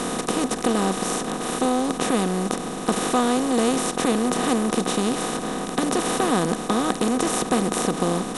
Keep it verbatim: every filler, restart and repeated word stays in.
kid gloves, fall trimmed, a fine lace-trimmed handkerchief, and a fan are indispensable.